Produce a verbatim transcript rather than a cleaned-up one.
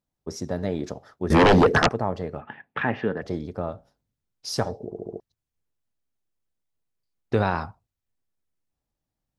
戏的那一种，我觉得也达不到这个拍摄的这一个效果，对吧？